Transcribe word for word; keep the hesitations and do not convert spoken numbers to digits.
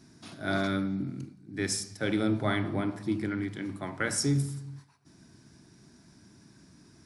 um, this thirty-one point one three kilonewton compressive